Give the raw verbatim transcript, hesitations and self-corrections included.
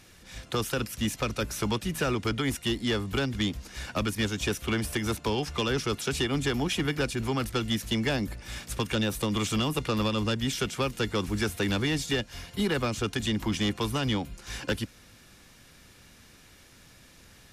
To serbski Spartak Subotica lub duńskie I F Brøndby. Aby zmierzyć się z którymś z tych zespołów, kolej już w trzeciej rundzie musi wygrać dwumecz z belgijskim Genk. Spotkania z tą drużyną zaplanowano w najbliższy czwartek o dwudziestej na wyjeździe i rewanż tydzień później w Poznaniu. Ekip